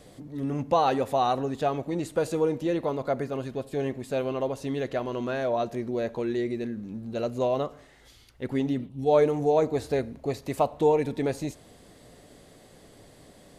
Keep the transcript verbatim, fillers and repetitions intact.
in un paio a farlo, diciamo, quindi spesso e volentieri quando capitano situazioni in cui serve una roba simile chiamano me o altri due colleghi del- della zona e quindi vuoi o non vuoi queste- questi fattori tutti messi insieme